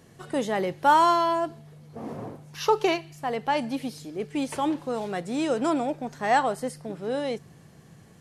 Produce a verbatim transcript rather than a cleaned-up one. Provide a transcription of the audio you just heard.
que j'allais pas choquer, ça allait pas être difficile. Et puis il semble qu'on m'a dit euh, non, non, au contraire, c'est ce qu'on veut. Et